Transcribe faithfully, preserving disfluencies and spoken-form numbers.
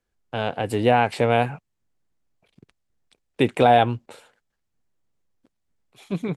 อ่าอาจจะยากใช่ไหมติดแกลม